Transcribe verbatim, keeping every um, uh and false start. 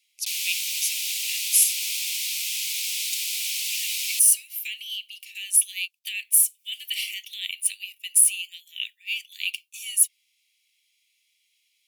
It's so funny because, like, that's one of the headlines that we've been seeing a lot, right? Like, is